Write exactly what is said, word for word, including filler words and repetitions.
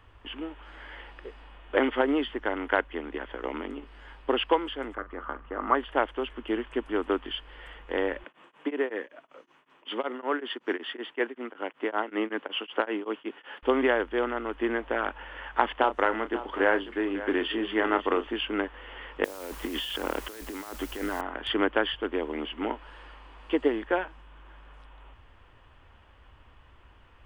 εμφανίστηκαν κάποιοι ενδιαφερόμενοι, προσκόμισαν κάποια χαρτιά. Μάλιστα αυτός που κηρύχθηκε πλειοδότης ε, πήρε, σβάρνουν όλες οι υπηρεσίες και έδειχνε τα χαρτιά αν είναι τα σωστά ή όχι. Τον διαβεβαίωναν ότι είναι τα, αυτά πράγματα που χρειάζεται οι υπηρεσίες για να προωθήσουν ε, τις, ε, το αίτημά του και να συμμετάσχει στο διαγωνισμό. Και τελικά